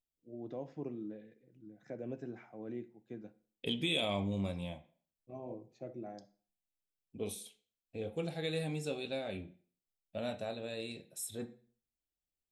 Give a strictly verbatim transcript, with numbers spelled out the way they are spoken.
وتوفر ال- الخدمات اللي حواليك وكده. البيئة عموما يعني. اه، بشكل عام. بص، هي كل حاجة ليها ميزة وليها عيوب. فأنا تعالى بقى إيه أسرد